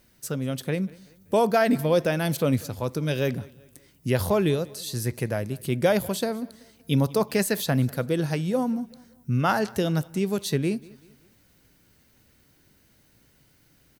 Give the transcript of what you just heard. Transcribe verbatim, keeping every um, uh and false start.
עשרה מיליון שקלים. פה גיא, אני כבר רואה את העיניים שלו נפתחות, הוא אומר, רגע, יכול להיות שזה כדאי לי, כי גיא חושב, עם אותו כסף שאני מקבל היום, מה האלטרנטיבות שלי